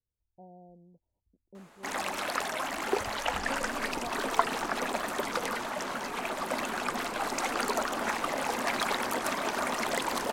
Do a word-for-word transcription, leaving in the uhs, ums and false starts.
and enjoy.